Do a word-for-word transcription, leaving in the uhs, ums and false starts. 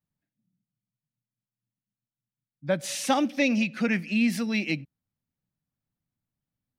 That's something he could have easily ignored.